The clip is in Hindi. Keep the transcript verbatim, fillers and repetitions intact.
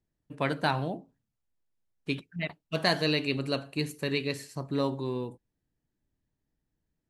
पढ़ता हूँ, ठीक है, पता चले कि मतलब किस तरीके से सब लोग